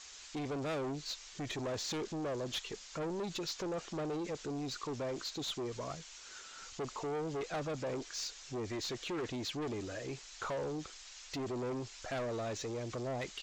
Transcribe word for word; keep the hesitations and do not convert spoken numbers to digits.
even those who to my certain knowledge kept only just enough money at the musical banks to swear by, would call the other banks, where their securities really lay, cold, deadening, paralysing, and the like.